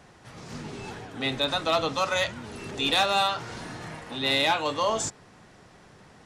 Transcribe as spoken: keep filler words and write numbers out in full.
Mientras tanto la torre tirada. Le hago dos.